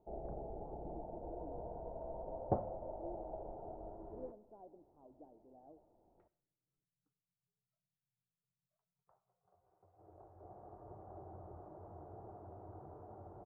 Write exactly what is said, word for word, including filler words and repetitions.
เรื่องกลายเป็นข่าวใหญ่ไปแล้ว